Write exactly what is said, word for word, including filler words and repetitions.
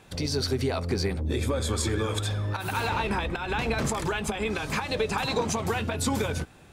Dieses Revier abgesehen. Ich weiß, was hier läuft. An alle Einheiten, Alleingang von Brand verhindern. Keine Beteiligung von Brand bei Zugriff.